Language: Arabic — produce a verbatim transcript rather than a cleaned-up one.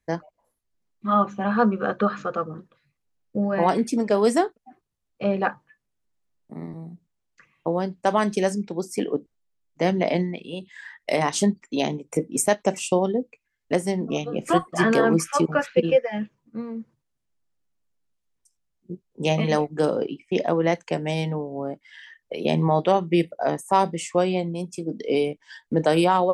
ده. اه بصراحة بيبقى تحفة طبعا. و هو انتي متجوزة؟ آه لا. مم. هو انت طبعا انتي لازم تبصي لقدام، لان ايه، آه، عشان ت- يعني تبقي ثابتة في شغلك، لازم يعني بالظبط افرضي انا اتجوزتي بفكر في وفي، كده. مم. يعني لو جو- في اولاد كمان، ويعني الموضوع بيبقى صعب شوية ان انتي آه، مضيعة